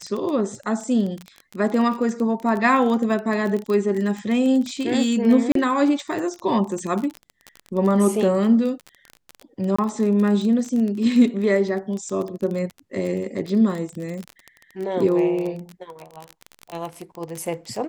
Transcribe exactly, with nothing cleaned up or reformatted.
pessoas, assim, vai ter uma coisa que eu vou pagar, a outra vai pagar depois ali na frente, e no Uhum. final a gente faz as contas, sabe? Vamos Sim. anotando. Nossa, eu imagino assim, viajar com sogra também é, é demais, né? Não, Eu. é. Não, ela, ela ficou decepcionada.